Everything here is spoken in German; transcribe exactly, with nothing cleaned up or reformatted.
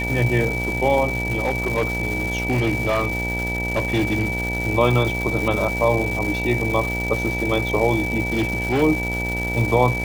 Ich bin ja hier geboren, hier aufgewachsen, in die Schule gegangen, habe hier die neunundneunzig Prozent meiner Erfahrungen habe ich hier gemacht. Das ist hier mein Zuhause, hier fühle ich mich wohl und dort